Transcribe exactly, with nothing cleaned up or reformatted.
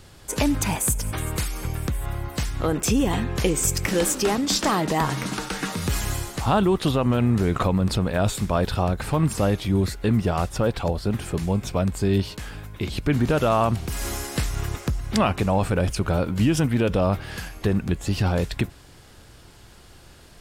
Im Test. Und hier ist Christian Stahlberg. Hallo zusammen, willkommen zum ersten Beitrag von SiteViews im Jahr zweitausendfünfundzwanzig. Ich bin wieder da. Na, genauer vielleicht sogar, wir sind wieder da, denn mit Sicherheit gibt